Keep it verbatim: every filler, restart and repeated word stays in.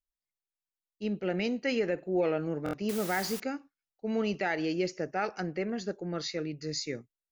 Implementa i adequa la normativa bàsica comunitària i estatal en temes de comercialització.